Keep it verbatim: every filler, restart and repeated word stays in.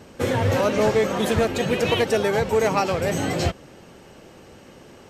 और लोग एक दूसरे से चिप चिप के चले हुए, बुरे हाल हो रहे हैं।